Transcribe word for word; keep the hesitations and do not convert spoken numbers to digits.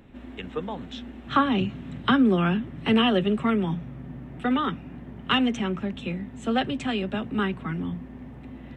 in Vermont. Hi, I'm Laura, and I live in Cornwall, Vermont. I'm the town clerk here, so let me tell you about my Cornwall.